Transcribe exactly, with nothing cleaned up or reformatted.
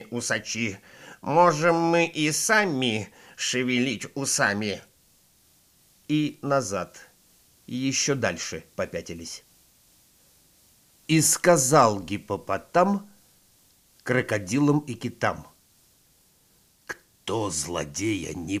усачи. Можем мы и сами шевелить усами. И назад, и еще дальше попятились. И сказал гиппопотам крокодилам и китам: кто злодея не